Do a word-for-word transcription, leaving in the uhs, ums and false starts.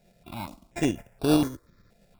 and two, three,